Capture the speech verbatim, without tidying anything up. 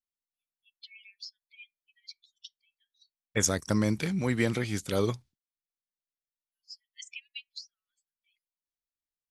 Exactamente, muy bien registrado.